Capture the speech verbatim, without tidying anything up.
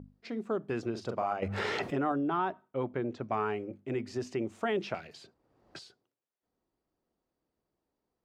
searching for a business to buy and are not open to buying an existing franchise.